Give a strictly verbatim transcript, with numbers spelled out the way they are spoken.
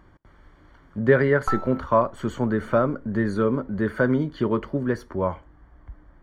Derrière ces contrats, ce sont des femmes, des hommes, des familles qui retrouvent l'espoir.